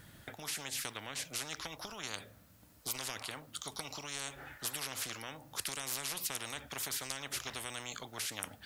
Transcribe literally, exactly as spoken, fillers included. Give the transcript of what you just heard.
Musi mieć świadomość, że nie konkuruje z Nowakiem, tylko konkuruje z dużą firmą, która zarzuca rynek profesjonalnie przygotowanymi ogłoszeniami.